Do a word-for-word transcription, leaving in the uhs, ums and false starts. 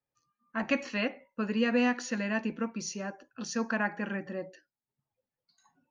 Aquest fet podria haver accelerat i propiciat el seu caràcter retret.